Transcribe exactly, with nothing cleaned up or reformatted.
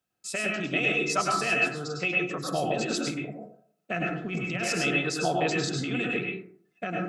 cent he made, some cents, was taken from small business people. And we've decimated the small business community. And